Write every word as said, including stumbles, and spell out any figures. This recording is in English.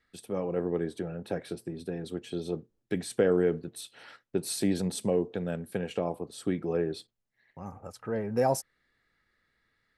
just about what everybody's doing in Texas these days, which is a big spare rib that's that's seasoned, smoked, and then finished off with a sweet glaze. Wow, that's great. They also